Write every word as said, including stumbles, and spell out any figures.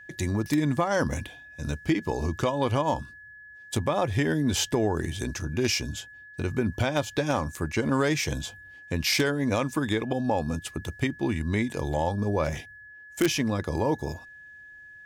connecting with the environment and the people who call it home. It's about hearing the stories and traditions that have been passed down for generations and sharing unforgettable moments with the people you meet along the way. Fishing like a local